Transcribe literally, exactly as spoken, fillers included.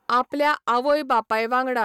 आपल्या आवय बापाय वांगडा